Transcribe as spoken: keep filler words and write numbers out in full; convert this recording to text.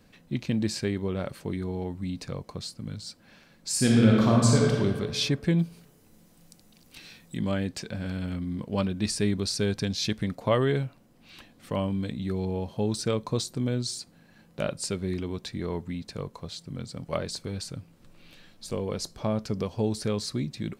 You can disable that for your retail customers. Similar concept with shipping. You might um, want to disable certain shipping courier from your wholesale customers. That's available to your retail customers and vice versa. So as part of the wholesale suite, you'd